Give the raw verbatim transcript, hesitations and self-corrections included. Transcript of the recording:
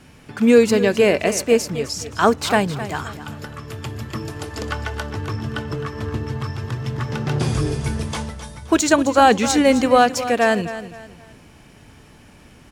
금요일 저녁에 에스비에스 뉴스 아웃라인입니다. 호주 정부가 뉴질랜드와 체결한